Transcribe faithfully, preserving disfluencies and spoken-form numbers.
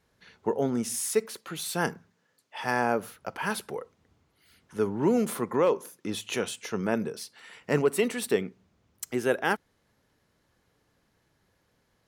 where only six percent have a passport. The room for growth is just tremendous. And what's interesting is that after